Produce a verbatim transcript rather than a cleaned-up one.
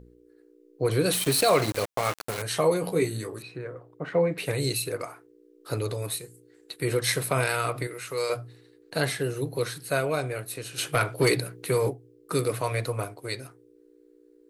我觉得学校里的话，可能稍微会有一些，稍微便宜一些吧，很多东西，就比如说吃饭呀，比如说，但是如果是在外面，其实是蛮贵的，就各个方面都蛮贵的。